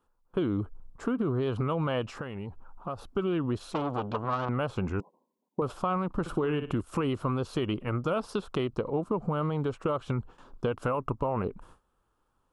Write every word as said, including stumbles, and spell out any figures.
who, true to his nomad training, hospitably received the divine messengers, was finally persuaded to flee from the city and thus escape the overwhelming destruction that fell upon it.